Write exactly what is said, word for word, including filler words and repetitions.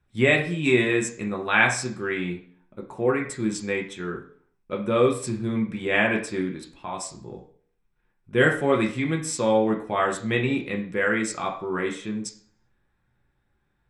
Yet he is in the last degree, according to his nature, of those to whom beatitude is possible. Therefore, the human soul requires many and various operations